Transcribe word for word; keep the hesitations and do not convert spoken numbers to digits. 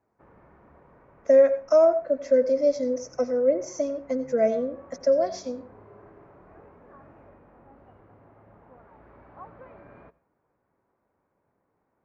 There are cultural divisions over rinsing and drying after washing.